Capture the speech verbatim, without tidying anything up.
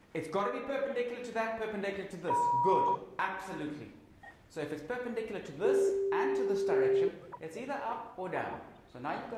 It's got to be perpendicular to that, perpendicular to this. Good. Absolutely. So if it's perpendicular to this and to this direction, it's either up or down. So now you've got